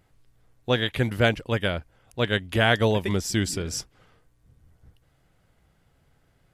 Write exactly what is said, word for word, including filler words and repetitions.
like a convention, like a like a gaggle of masseuses.